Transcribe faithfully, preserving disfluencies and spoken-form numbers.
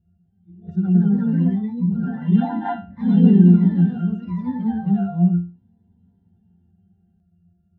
Es una buena